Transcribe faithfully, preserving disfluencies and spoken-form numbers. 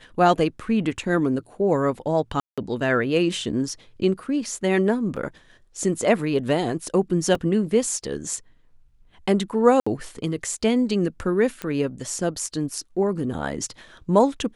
while they predetermine the core of all possible variations, increase their number, since every advance opens up new vistas. And growth, in extending the periphery of the substance organized, multiplies